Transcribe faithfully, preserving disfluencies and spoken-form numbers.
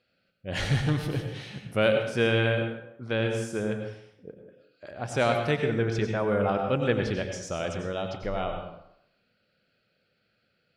But uh, there's, uh, so I've taken the liberty of now we're allowed unlimited exercise and we're allowed to go out